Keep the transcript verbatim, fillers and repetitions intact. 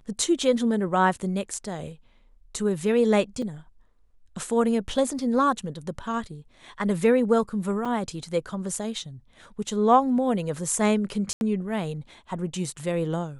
The two gentlemen arrived the next day to a very late dinner, affording a pleasant enlargement of the party and a very welcome variety to their conversation, which a long morning of the same continued rain had reduced very low.